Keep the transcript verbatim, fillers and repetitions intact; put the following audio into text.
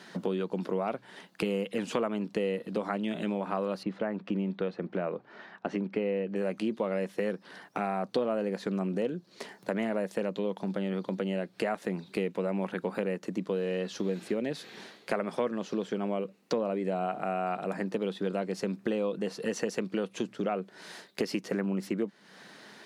He podido comprobar que en solamente dos años hemos bajado la cifra en quinientos desempleados. Así que desde aquí pues agradecer a toda la delegación de Andel, también agradecer a todos los compañeros y compañeras que hacen que podamos recoger este tipo de subvenciones, que a lo mejor no solucionamos toda la vida a, a la gente, pero sí es verdad que ese empleo, ese desempleo estructural que existe en el municipio